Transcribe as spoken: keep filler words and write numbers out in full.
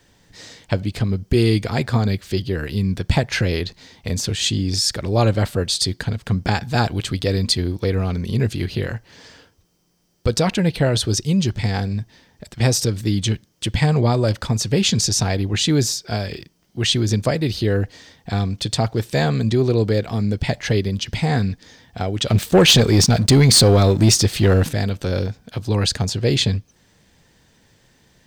have become a big iconic figure in the pet trade. And so she's got a lot of efforts to kind of combat that, which we get into later on in the interview here. But Doctor Nakaris was in Japan at the behest of the J- Japan Wildlife Conservation Society, where she was uh, where she was invited here um, to talk with them and do a little bit on the pet trade in Japan, uh, which unfortunately is not doing so well, at least if you're a fan of the of loris conservation.